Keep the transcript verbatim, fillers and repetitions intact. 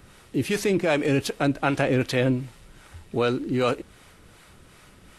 If you think I'm anti-Eritrean, well, you are